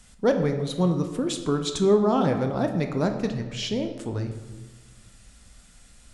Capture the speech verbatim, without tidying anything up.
Redwing was one of the first birds to arrive, and I've neglected him shamefully.